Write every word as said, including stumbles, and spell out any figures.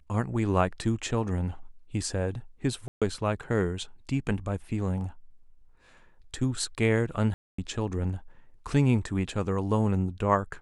"Aren't we like two children?" he said, his voice like hers, deepened by feeling. Two scared, unhappy children, clinging to each other alone in the dark.